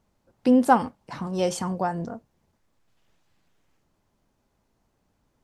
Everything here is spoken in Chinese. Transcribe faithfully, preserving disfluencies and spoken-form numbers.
殡葬行业相关的。